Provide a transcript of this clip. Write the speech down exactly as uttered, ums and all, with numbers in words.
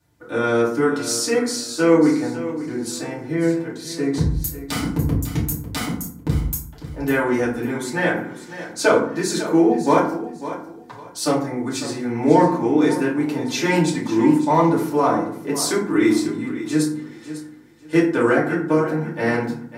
uh, thirty-six, so we can do the same here, thirty-six. And there we have the new snare. So this is cool, but something which is even more cool is that we can change the groove on the fly. It's super easy. You just hit the record button and